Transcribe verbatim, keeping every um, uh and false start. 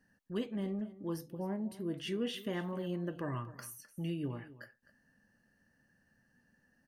Whitman was born to a Jewish family in the Bronx, New York.